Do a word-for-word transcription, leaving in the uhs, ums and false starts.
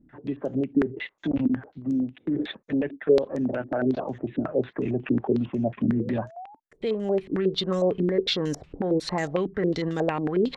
be submitted to the Chief Electoral and Referenda Officer of the Electoral Commission of Namibia. Staying with regional elections, polls have opened in Malawi